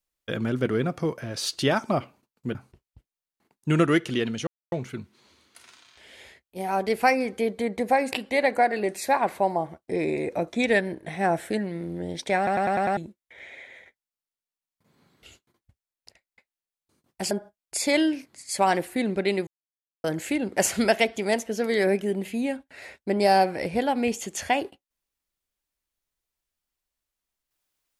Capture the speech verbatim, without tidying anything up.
Amal, hvad du ender på af stjerner, men nu når du ikke kan lide animationsfilm. Ja, og det er faktisk det, det, det er faktisk det, der gør det lidt svært for mig øh, at give den her film stjerner. Altså en tilsvarende film på det niveau, en film, altså med rigtige mennesker, så ville jeg jo have givet den fire. Men jeg hælder mest til tre.